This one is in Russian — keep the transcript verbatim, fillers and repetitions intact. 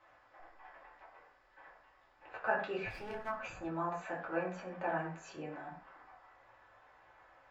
В каких фильмах снимался Квентин Тарантино?